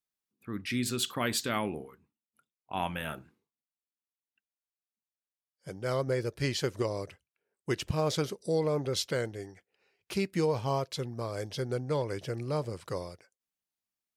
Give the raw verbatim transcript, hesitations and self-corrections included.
Through Jesus Christ our Lord. Amen. And now may the peace of God, which passes all understanding, keep your hearts and minds in the knowledge and love of God.